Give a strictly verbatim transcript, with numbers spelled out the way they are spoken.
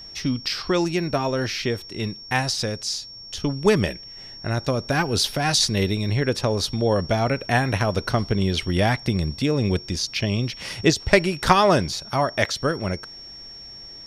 two trillion dollars shift in assets to women. And I thought that was fascinating, and here to tell us more about it and how the company is reacting and dealing with this change is Peggy Collins, our expert when it